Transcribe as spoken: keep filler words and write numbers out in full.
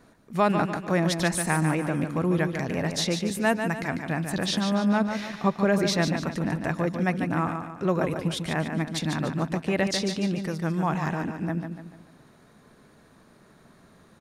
vannak olyan stresszálmaid, amikor újra kell érettségizned, nekem rendszeresen vannak, akkor az is ennek a tünete, hogy megint a logaritmust kell megcsinálnod matek érettségén, miközben marhára nem